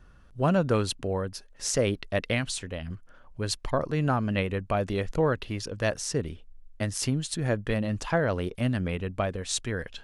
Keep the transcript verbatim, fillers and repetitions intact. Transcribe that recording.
One of those boards, S A T at Amsterdam, was partly nominated by the authorities of that city, and seems to have been entirely animated by their spirit.